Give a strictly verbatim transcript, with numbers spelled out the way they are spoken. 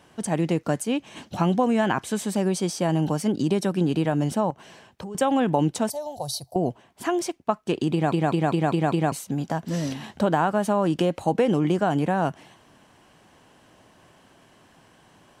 자료들까지 광범위한 압수수색을 실시하는 것은 이례적인 일이라면서 도정을 멈춰 세운 것이고 상식 밖의 일이라고 했습니다. 네. 더 나아가서 이게 법의 논리가 아니라